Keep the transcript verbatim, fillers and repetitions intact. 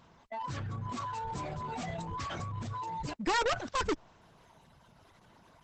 Girl, what the fuck is